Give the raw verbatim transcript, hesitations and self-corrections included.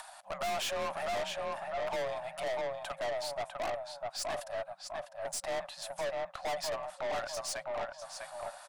When Balashov, Napoleon again took out his snuff box, sniffed at it, and stamped his foot twice on the floor as a signal.